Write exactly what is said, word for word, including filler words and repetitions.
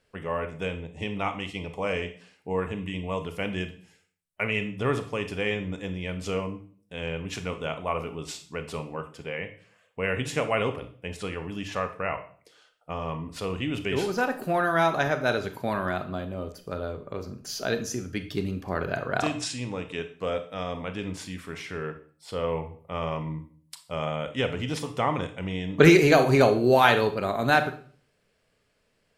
regard than him not making a play or him being well defended. I mean, there was a play today in, in the end zone, and we should note that a lot of it was red zone work today, where he just got wide open thanks to like a really sharp route. Um, so he was basically... Was that a corner route? I have that as a corner route in my notes, but I, I wasn't. I didn't see the beginning part of that route. It did seem like it, but um, I didn't see for sure. So um, uh, yeah, but he just looked dominant. I mean, but he, he got he got wide open on that.